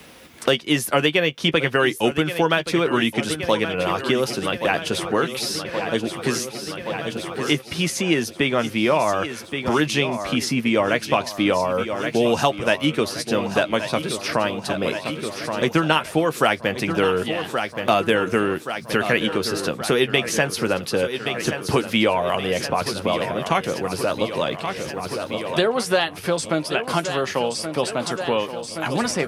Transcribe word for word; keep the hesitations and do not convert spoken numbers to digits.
Like, is are they going to keep like a very like, open format to it, where you could just plug in an Oculus and like that just works? Because like, if P C is big on V R, bridging P C V R and Xbox V R will help with that ecosystem that Microsoft is trying to make. Like, they're not for fragmenting their uh, their their their kind of ecosystem, so it makes sense for them to to put V R on the Xbox as well. They haven't talked about what does that look like. There was that Phil Spencer, that controversial Phil Spencer quote. I want to say